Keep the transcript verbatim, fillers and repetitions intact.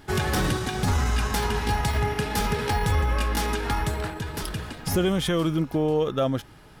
ستړي مشه اوریدونکو دا مش